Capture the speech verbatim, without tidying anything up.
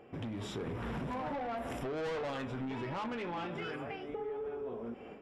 do you sing? Four. Four lines of music. How many lines are in?